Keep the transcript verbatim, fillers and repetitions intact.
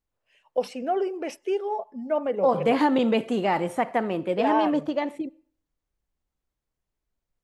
O si no lo investigo, no me lo oh, creo. Déjame investigar, exactamente. Déjame claro. investigar si...